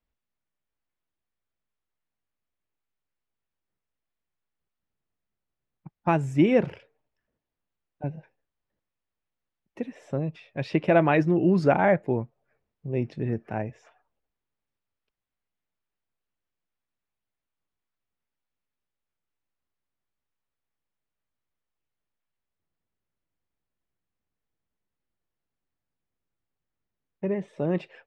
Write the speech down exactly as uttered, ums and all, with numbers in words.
Fazer? Ah, interessante. Achei que era mais no usar, pô, leites vegetais. Interessante.